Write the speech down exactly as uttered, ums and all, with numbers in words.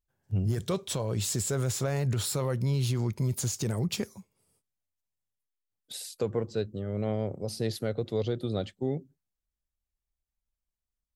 Hmm. Je to co, jsi se ve své dosavadní životní cestě naučil? Stoprocentně. No, vlastně jsme jako tvořili tu značku,